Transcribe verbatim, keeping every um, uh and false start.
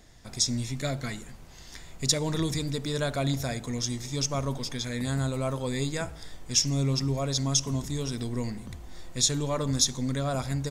que significa calle. Hecha con reluciente piedra caliza y con los edificios barrocos que se alinean a lo largo de ella, es uno de los lugares más conocidos de Dubrovnik. Es el lugar donde se congrega la gente